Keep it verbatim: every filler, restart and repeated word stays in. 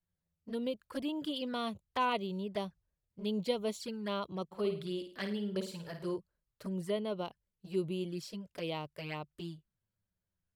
ꯅꯨꯃꯤꯠ ꯈꯨꯗꯤꯡꯒꯤ ꯏꯃꯥ ꯇꯥꯔꯤꯅꯤꯗ ꯅꯤꯡꯖꯕꯁꯤꯡꯅ ꯃꯈꯣꯏꯒꯤ ꯑꯅꯤꯡꯕꯁꯤꯡ ꯑꯗꯨ ꯊꯨꯡꯖꯅꯕ ꯌꯨꯕꯤ ꯂꯤꯁꯤꯡ ꯀꯌꯥ ꯀꯌꯥ ꯄꯤ꯫